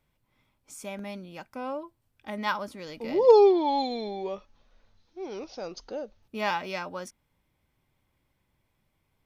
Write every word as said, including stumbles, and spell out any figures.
salmon yucco, and that was really good. Ooh, mm, that sounds good. Yeah, yeah, it was.